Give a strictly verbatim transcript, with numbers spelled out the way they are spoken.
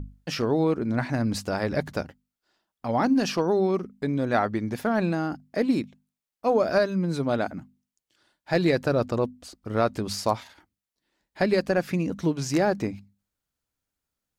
شعور إنه نحن بنستاهل أكتر، أو عندنا شعور إنه اللي عم يندفع لنا قليل أو أقل من زملائنا. هل يا ترى طلبت الراتب الصح؟ هل يا ترى فيني أطلب زيادة؟